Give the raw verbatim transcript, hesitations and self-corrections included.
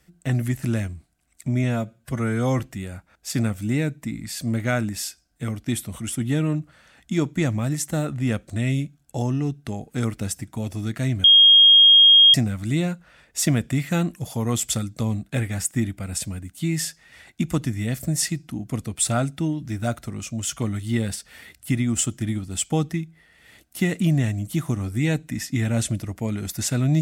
εν Βιθλεέμ, μια προεόρτια συναυλία της μεγάλης εορτής των Χριστουγέννων, η οποία μάλιστα διαπνέει όλο το εορταστικό δωδεκαήμερο. Στην συναυλία συμμετείχαν ο χορός ψαλτών Εργαστήρι Παρασημαντικής υπό τη διεύθυνση του πρωτοψάλτου διδάκτορος μουσικολογίας κυρίου Σωτηρίου Δεσπότη και η νεανική χοροδία της Ιεράς Μητροπόλεως Θεσσαλονίκης